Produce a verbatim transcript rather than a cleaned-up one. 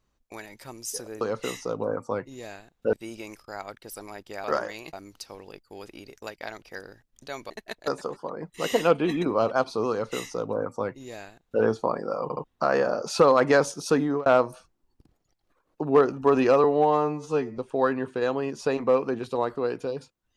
when it comes to yeah, the... I feel the same way. It's like... Yeah, the vegan crowd, because I'm like, yeah, right. I'm totally cool with eating. Like, I don't care. Don't... That's so funny. Like, hey, no, do you? I, absolutely, I feel the same way. It's like... Yeah. That is funny, though. I, uh, so, I guess, so you have... Were, were the other ones, like, the four in your family, same boat, they just don't like the way it tastes?